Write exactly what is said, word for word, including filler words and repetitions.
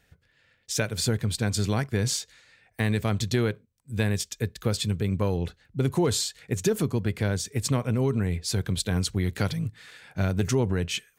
set of circumstances like this. And if I'm to do it, then it's a question of being bold. But of course, it's difficult because it's not an ordinary circumstance we are cutting uh, the drawbridge.